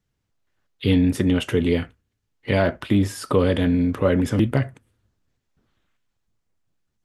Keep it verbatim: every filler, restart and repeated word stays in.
in Sydney, Australia. Yeah, please go ahead and provide me some feedback.